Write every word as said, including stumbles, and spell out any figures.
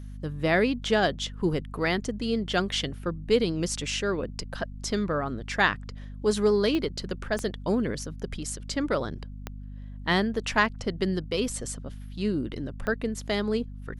The very judge who had granted the injunction forbidding Mister Sherwood to cut timber on the tract was related to the present owners of the piece of timberland, and the tract had been the basis of a feud in the Perkins family for